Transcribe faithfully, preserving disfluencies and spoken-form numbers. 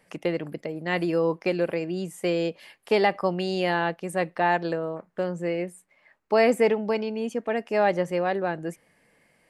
que tener un veterinario, que lo revise, que la comida, que sacarlo. Entonces, puede ser un buen inicio para que vayas evaluando.